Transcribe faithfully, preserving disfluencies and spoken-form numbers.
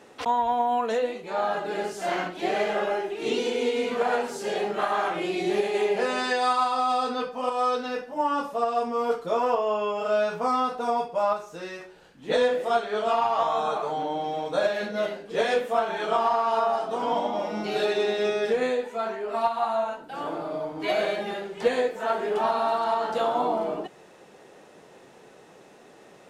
Les gars de Saint-Pierre qui veulent se marier. Et ah, ne prenez point femme qu'aurait vingt ans passé. J'ai fallura d'ondaine, j'ai fallura d'ondaine, j'ai fallura d'ondaine, j'ai fallura d'ondaine.